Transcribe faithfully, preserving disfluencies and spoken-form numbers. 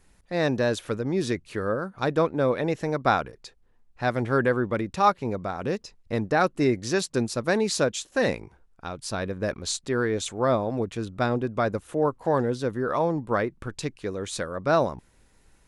And as for the music cure, I don't know anything about it. Haven't heard everybody talking about it, and doubt the existence of any such thing outside of that mysterious realm which is bounded by the four corners of your own bright particular cerebellum.